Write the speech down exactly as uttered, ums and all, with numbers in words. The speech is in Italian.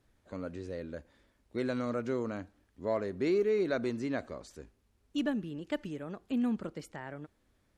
con la Giselle. Quella non ragiona, vuole bere e la benzina costa. I bambini capirono e non protestarono.